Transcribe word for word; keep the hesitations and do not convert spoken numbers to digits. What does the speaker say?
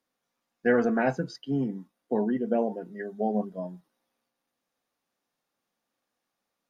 There is a massive scheme for redevelopment near Wollongong.